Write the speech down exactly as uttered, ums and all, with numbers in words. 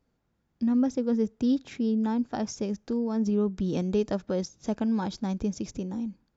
Number sequence IS T three nine five six two one Zero B and Date of birth IS Second March nineteen sixty nine